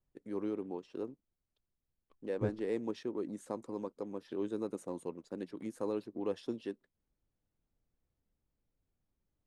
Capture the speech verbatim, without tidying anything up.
yoruyorum bu açıdan. Yani bence en başı bu insan tanımaktan başlıyor. O yüzden de sana sordum. Sen de çok insanlara çok uğraştığın için